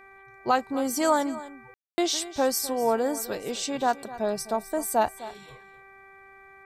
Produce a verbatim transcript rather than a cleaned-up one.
Like New Zealand, British postal orders were issued at the post office at